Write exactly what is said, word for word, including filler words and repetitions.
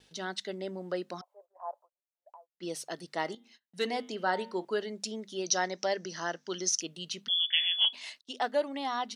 जांच करने मुंबई पहुंचे Bihar police I P S अधिकारी विनय तिवारी को क्वारंटीन किए जाने पर बिहार पुलिस के डी जी पी कि अगर उन्हें आज